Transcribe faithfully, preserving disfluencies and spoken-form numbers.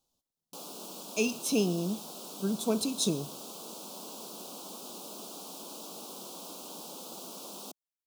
eighteen through twenty-two.